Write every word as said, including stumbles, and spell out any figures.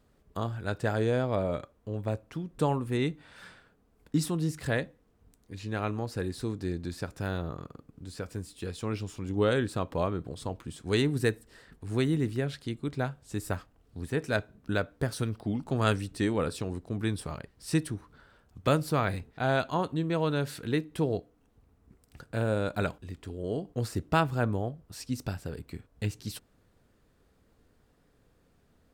Hein, l'intérieur, euh, on va tout enlever. Ils sont discrets. Généralement, ça les sauve des- de, certains, de certaines situations. Les gens se sont dit, ouais, il est sympa, mais bon, sans plus. Vous voyez, vous êtes, vous voyez les vierges qui écoutent là? C'est ça. Vous êtes la, la personne cool qu'on va inviter, voilà, si on veut combler une soirée. C'est tout. Bonne soirée. Euh, en numéro neuf, les taureaux. Euh, alors, les taureaux, on ne sait pas vraiment ce qui se passe avec eux. Est-ce qu'ils sont